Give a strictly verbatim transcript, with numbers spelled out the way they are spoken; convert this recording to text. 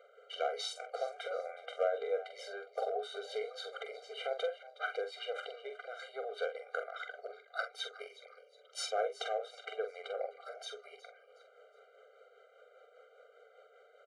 leisten konnte, und weil er diese große Sehnsucht in sich hatte, hat er sich auf den Weg nach Jerusalem gemacht, um anzubeten. zweitausend Kilometer um anzubeten.